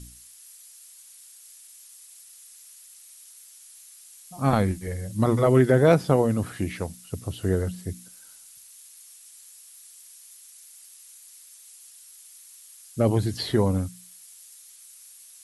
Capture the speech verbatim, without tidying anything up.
Ah, eh, ma lavori da casa o in ufficio, se posso chiedersi? La posizione.